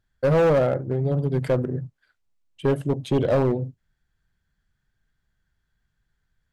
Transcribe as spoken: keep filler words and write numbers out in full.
إيه هو ليوناردو دي كابريو؟ شايف له كتير قوي.